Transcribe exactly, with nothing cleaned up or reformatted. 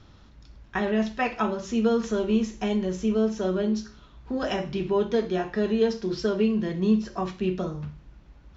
I respect our civil service and the civil servants who have devoted their careers to serving the needs of people